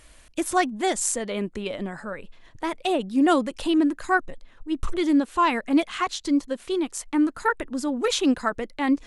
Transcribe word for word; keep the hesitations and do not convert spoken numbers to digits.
"It's like this," said Anthea in a hurry. "That egg, you know, that came in the carpet. We put it in the fire, and it hatched into the phoenix, and the carpet was a wishing carpet, and